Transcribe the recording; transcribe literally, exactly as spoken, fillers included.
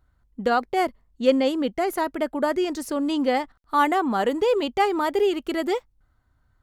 Doctor, என்னை மிட்டாய் சாப்பிடக் கூடாது என்று சொன்னீங்க, ஆனா மருந்தே மிட்டாய் மாதிரி இருக்கிறது.